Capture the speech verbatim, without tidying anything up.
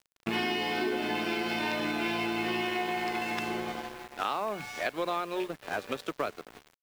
Now, Edward Arnold as Mister President.